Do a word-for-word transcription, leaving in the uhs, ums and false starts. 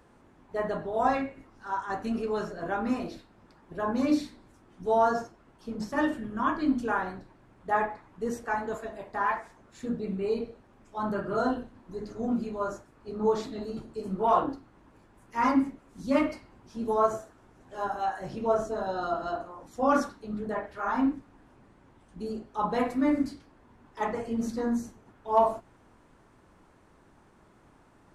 that the boy, uh, I think he was Ramesh, Ramesh was himself not inclined that this kind of an attack should be made on the girl with whom he was emotionally involved, and yet he was uh, he was uh, forced into that crime. The abetment at the instance of